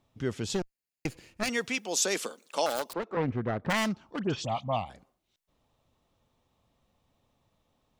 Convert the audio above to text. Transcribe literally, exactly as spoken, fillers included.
your facility safe and your people safer. Call click ranger dot com or just stop by.